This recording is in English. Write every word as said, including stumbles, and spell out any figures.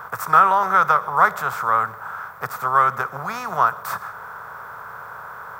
It's no longer the righteous road, it's the road that we want